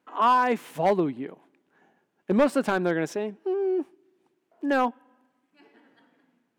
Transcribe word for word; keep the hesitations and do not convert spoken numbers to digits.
I follow you. And most of the time they're going to say, mm, no.